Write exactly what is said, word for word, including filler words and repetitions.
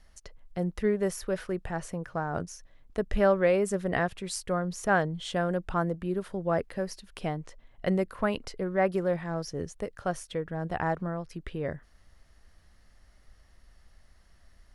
and through the swiftly passing clouds, the pale rays of an after-storm sun shone upon the beautiful white coast of Kent and the quaint, irregular houses that clustered round the Admiralty Pier.